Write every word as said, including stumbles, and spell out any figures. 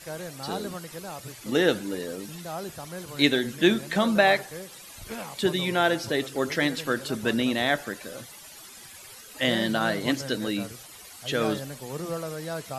to live, live, either do come back to the United States or transfer to Benin, Africa. And I instantly chose